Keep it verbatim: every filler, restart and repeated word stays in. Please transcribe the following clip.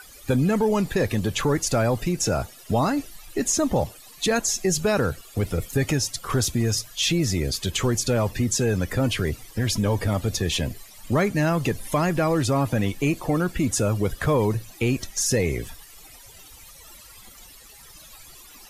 The number one pick in Detroit-style pizza. Why? It's simple. Jets is better. With the thickest, crispiest, cheesiest Detroit-style pizza in the country, there's no competition. Right now, get five dollars off any eight-corner pizza with code eight save.